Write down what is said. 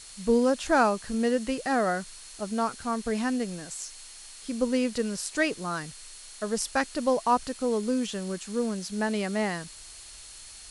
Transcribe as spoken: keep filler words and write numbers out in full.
Boulatruelle committed the error of not comprehending this. He believed in the straight line, a respectable optical illusion which ruins many a man.